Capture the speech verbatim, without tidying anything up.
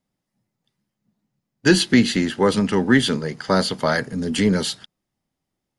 This species was until recently classified in the genus